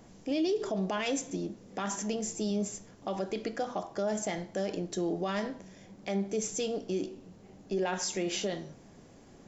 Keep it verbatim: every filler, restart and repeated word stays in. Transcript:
Lily combines the bustling scenes of a typical hawker centre into one enticing illustration.